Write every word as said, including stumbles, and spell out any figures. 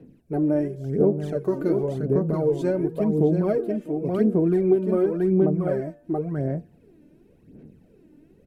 Năm nay, người Úc sẽ có cơ hội để bầu ra một chính phủ mới, chính phủ mới, chính phủ liên minh mới, liên minh mạnh mẽ, mạnh mẽ.